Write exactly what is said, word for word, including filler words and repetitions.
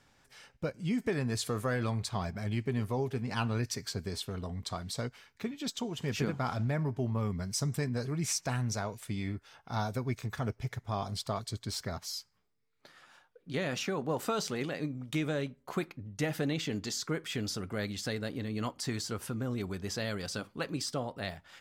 But you've been in this for a very long time and you've been involved in the analytics of this for a long time. So can you just talk to me a sure. bit about a memorable moment, something that really stands out for you uh, that we can kind of pick apart and start to discuss? Yeah, sure. Well, firstly, let me give a quick definition, description, sort of, Greg. You say that, you know, you're not too sort of familiar with this area. So let me start there.